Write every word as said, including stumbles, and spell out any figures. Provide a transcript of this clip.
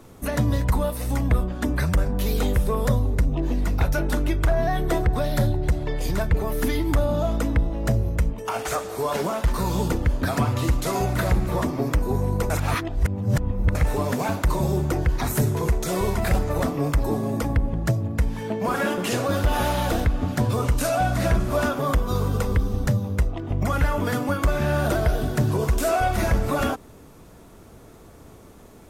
Imekuwa fungo kama kifo, hata tukipenda kweli inakuwa fimbo. Atakuwa wako kama kitoka kwa Mungu, kwa wako asipotoka kwa Mungu. Mwanamke mwema hutoka kwa Mungu, mwanaume mwema hutoka kwa